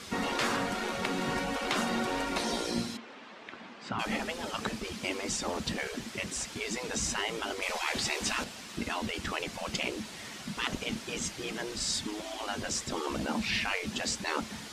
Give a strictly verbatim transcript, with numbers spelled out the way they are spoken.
So having a look at the M S R two, it's using the same millimeter wave sensor, the L D twenty-four ten, but it is even smaller this time, and I'll show you just now.